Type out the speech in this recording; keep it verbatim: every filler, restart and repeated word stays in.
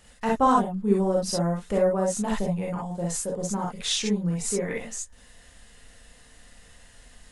At bottom, we will observe there was nothing in all this that was not extremely serious.